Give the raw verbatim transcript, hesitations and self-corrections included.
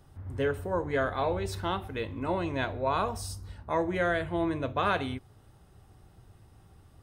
Therefore, we are always confident, knowing that whilst or we are at home in the body,